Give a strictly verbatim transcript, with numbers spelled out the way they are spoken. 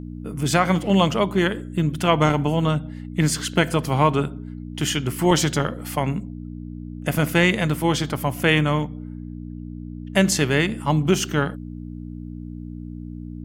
We zagen het onlangs ook weer in Betrouwbare Bronnen in het gesprek dat we hadden tussen de voorzitter van F N V en de voorzitter van V N O N C W, Han Busker.